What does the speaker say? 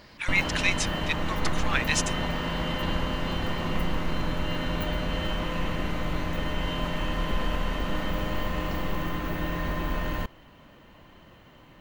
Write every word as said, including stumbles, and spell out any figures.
Harriet Clayton did not cry this time.